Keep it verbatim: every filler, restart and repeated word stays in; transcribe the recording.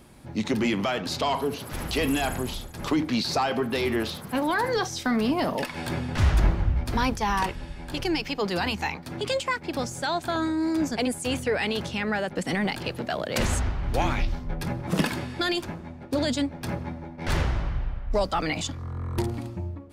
You could be inviting stalkers, kidnappers, creepy cyber daters. I learned this from you. My dad, he can make people do anything. He can track people's cell phones and see through any camera that's with internet capabilities. Why? Money, religion, world domination.